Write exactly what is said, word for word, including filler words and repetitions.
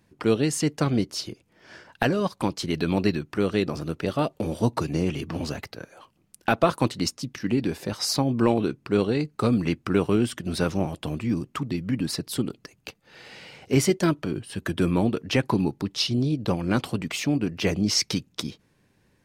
Pleurer, c'est un métier. Alors, quand il est demandé de pleurer dans un opéra, on reconnaît les bons acteurs. À part quand il est stipulé de faire semblant de pleurer, comme les pleureuses que nous avons entendues au tout début de cette sonothèque. Et c'est un peu ce que demande Giacomo Puccini dans l'introduction de Gianni Schicchi.